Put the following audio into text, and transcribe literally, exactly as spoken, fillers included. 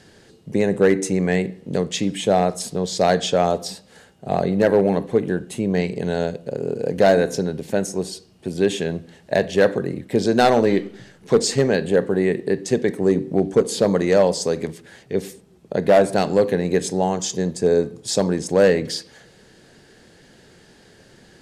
being a great teammate, no cheap shots, no side shots. Uh, you never want to put your teammate in a, a, a guy that's in a defenseless position at jeopardy, because it not only puts him at jeopardy, it, it typically will put somebody else. Like if if a guy's not looking and he gets launched into somebody's legs,